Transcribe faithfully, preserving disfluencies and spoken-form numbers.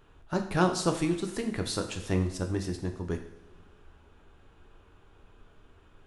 "I can't suffer you to think of such a thing," said Missus Nickleby.